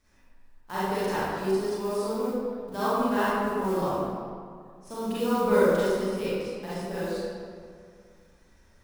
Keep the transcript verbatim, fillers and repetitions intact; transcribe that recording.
I picked up pieces for silver, they'll be back before long. Some king or bird just escaped, I suppose.